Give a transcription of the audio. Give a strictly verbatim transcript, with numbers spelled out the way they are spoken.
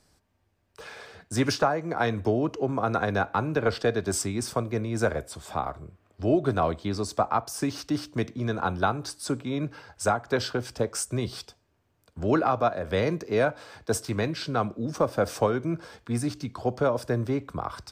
Sie besteigen ein Boot, um an eine andere Stelle des Sees von Genezareth zu fahren. Wo genau Jesus beabsichtigt, mit ihnen an Land zu gehen, sagt der Schrifttext nicht. Wohl aber erwähnt er, dass die Menschen am Ufer verfolgen, wie sich die Gruppe auf den Weg macht.